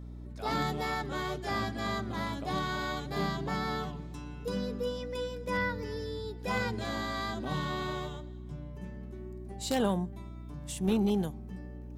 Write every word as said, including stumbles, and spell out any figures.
Dynamo, dynamo, dynamo. דידי מדרי דנמה. שלום, שמי נינו.